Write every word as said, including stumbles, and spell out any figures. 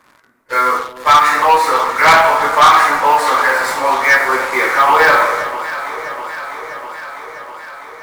uh, function also, graph of the function also has a small gap like here. However,